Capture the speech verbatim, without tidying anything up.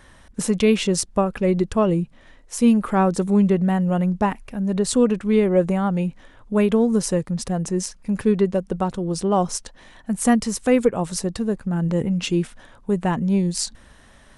The sagacious Barclay de Tolly, seeing crowds of wounded men running back and the disordered rear of the army, weighed all the circumstances, concluded that the battle was lost, and sent his favourite officer to the commander-in-chief with that news.